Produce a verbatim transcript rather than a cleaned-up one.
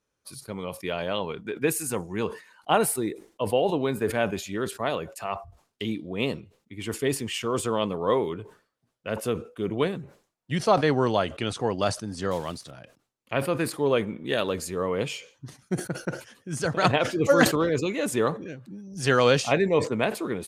just coming off the I L. But th- this is a real, honestly, of all the wins they've had this year, it's probably like top eight win because you're facing Scherzer on the road. That's a good win. You thought they were like going to score less than zero runs tonight. I thought they scored like, yeah, like zero-ish. Zero. After the first ring, I was like, yeah, zero. Yeah. Zero-ish. I didn't know if the Mets were going to